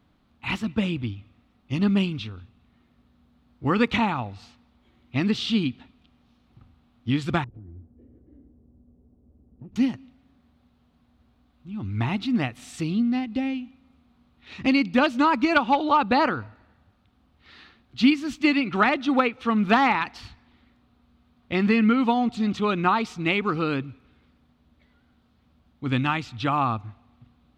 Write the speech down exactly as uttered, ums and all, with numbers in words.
as a baby in a manger, where the cows and the sheep use the bathroom. That's it. Can you imagine that scene that day? And it does not get a whole lot better. Jesus didn't graduate from that and then move on to, into a nice neighborhood with a nice job